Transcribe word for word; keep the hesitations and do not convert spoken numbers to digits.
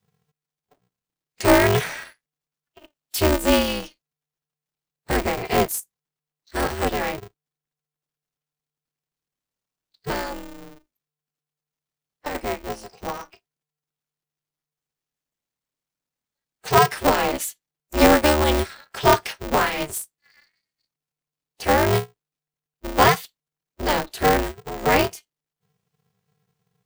turn to the, okay, it's, uh, how do I, um, okay, there's a clock. Clockwise. You're going clockwise. Turn left, no, turn right.